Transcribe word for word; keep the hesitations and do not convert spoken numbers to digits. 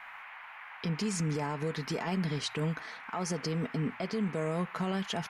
In diesem Jahr wurde die Einrichtung außerdem im Edinburgh College of